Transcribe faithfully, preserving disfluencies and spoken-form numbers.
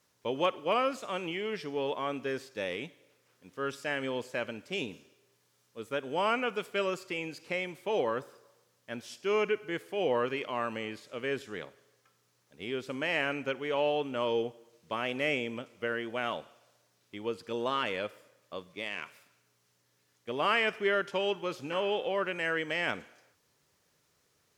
But what was unusual on this day, in First Samuel seventeen, was that one of the Philistines came forth and stood before the armies of Israel. And he was a man that we all know by name very well. He was Goliath of Gath. Goliath, we are told, was no ordinary man.